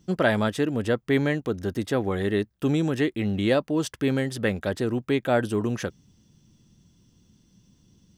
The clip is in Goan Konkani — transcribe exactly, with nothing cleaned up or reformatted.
प्राइमाचेर म्हज्या पेमेंट पद्दतींच्या वळेरेंत तुमी म्हजें India post payments बँकाचें RuPay card जोडूंक शक